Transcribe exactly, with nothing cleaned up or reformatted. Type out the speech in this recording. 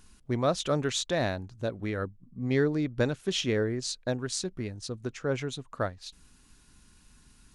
We must understand that we are merely beneficiaries and recipients of the treasures of Christ.